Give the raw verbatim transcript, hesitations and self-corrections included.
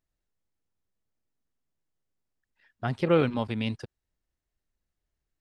Ma anche proprio il movimento